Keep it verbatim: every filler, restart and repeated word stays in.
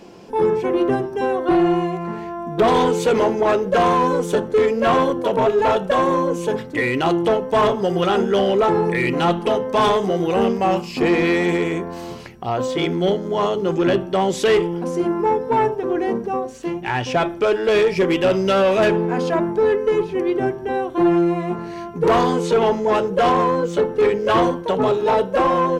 Oh, je lui donnerai. Danse, mon moine, danse, tu n'entends pas la danse, tu n'entends pas mon moulin long là, tu n'entends pas mon moulin marcher. Ah, si mon moine voulait danser, ah, si mon moine voulait danser, un chapelet je lui donnerai, un chapelet je lui donnerai. Danse, mon moine, danse, tu n'entends pas la danse,